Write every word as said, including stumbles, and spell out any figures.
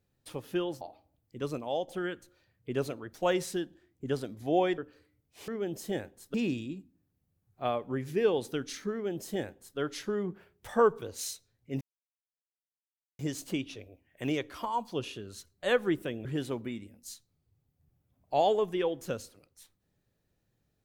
fulfills all. He doesn't alter it. He doesn't replace it. He doesn't void it. True intent. He uh, reveals their true intent, their true purpose in his teaching, and he accomplishes everything through his obedience. All of the Old Testament